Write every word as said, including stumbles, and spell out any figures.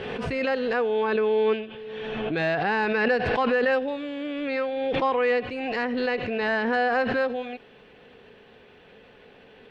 أرسل الأولون ما آمنت قبلهم من قرية أهلكناها أفهم